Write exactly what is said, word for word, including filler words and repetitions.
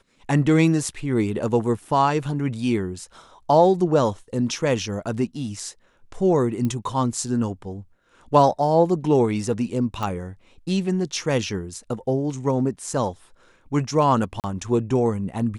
And during this period of over five hundred years, all the wealth and treasure of the East poured into Constantinople, while all the glories of the empire, even the treasures of old Rome itself, were drawn upon to adorn and